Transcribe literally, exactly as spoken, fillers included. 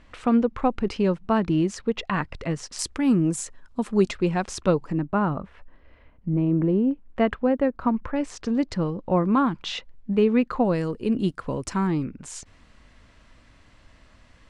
from the property of bodies which act as springs, of which we have spoken above, namely, that whether compressed little or much, they recoil in equal times.